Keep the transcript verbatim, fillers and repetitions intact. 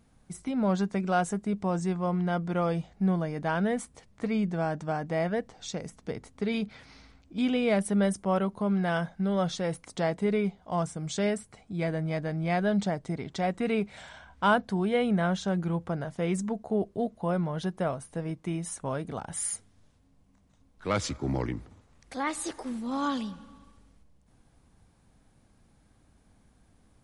Isti možete glasati pozivom na broj nula jedanaest tri dva dva devet šest pet tri ili es em es porukom na nula šest četiri osam šest jedan jedan jedan četiri četiri, a tu je i naša grupa na Facebooku u kojoj možete ostaviti svoj glas. Klasiku molim. Klasiku volim.